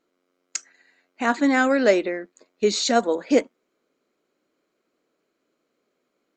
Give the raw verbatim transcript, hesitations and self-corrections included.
Half an hour later, his shovel hit